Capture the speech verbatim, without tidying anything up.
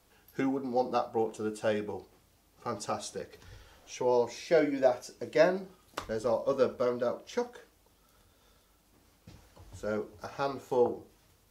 Who wouldn't want that brought to the table? Fantastic. So I'll show you that again. There's our other boned out chuck. So a handful